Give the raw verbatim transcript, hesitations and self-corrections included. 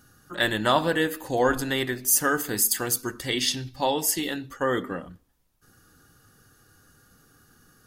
an innovative coordinated surface transportation policy and program.